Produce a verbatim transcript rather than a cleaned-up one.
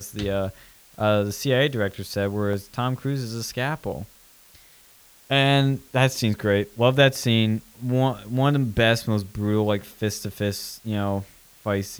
the uh, uh, the C I A director said, whereas Tom Cruise is a scalpel. And that scene's great. Love that scene. One one of the best, most brutal, like fist to fist, you know, fights